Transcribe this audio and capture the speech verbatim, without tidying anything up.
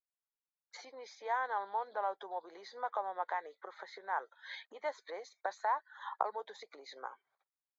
S'inicià en el món de l'automobilisme com a mecànic professional i després passà al motociclisme.